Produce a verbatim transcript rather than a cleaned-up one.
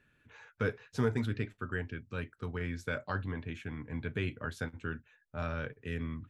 But some of the things we take for granted, like the ways that argumentation and debate are centered uh, in